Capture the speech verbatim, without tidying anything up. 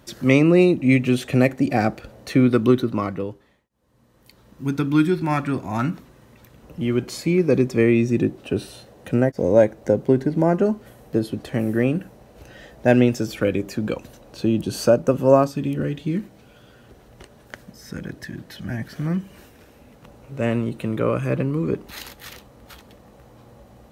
Mainly, you just connect the app to the Bluetooth module. With the Bluetooth module on, you would see that it's very easy to just connect. Select the Bluetooth module. This would turn green. That means it's ready to go. So you just set the velocity right here. Set it to its maximum. Then you can go ahead and move it.